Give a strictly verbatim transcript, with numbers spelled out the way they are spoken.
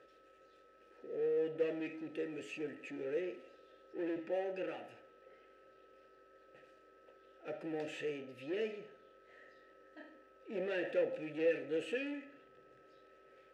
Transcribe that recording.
Oh, d'en m'écouter, monsieur le curé, on n'est pas grave. A commencé à être vieille, il m'a un temps plus hier dessus.